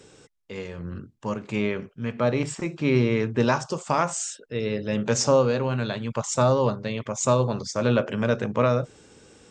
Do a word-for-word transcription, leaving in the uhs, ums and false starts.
em, porque me parece que The Last of Us eh, la he empezado a ver, bueno, el año pasado o el año pasado cuando sale la primera temporada.